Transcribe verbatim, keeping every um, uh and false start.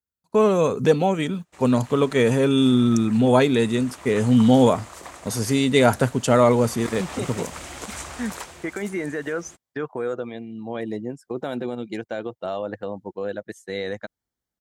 Co- De móvil, conozco lo que es el Mobile Legends, que es un MOBA. No sé si llegaste a escuchar o algo así de este juego. Qué coincidencia, yo, s- yo juego también Mobile Legends, justamente cuando quiero estar acostado, alejado un poco de la P C,